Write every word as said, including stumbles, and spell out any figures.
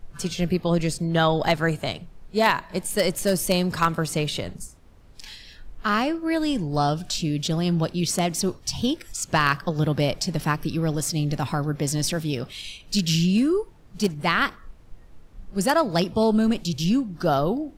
teaching to people who just know everything. Yeah, it's it's those same conversations. I really love, too, Jillian, what you said. So take us back a little bit to the fact that you were listening to the Harvard Business Review. Did you, did that, was that a light bulb moment? Did you go